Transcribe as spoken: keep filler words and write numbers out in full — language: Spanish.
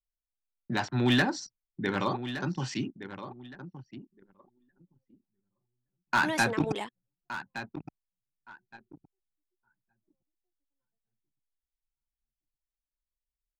¿Las mulas? ¿De verdad? ¿Mulas? ¿Tanto así? ¿De verdad? ¿Tanto así? ¿De verdad? Ah, no es una mula. Ah, tatu. Ah, tatu.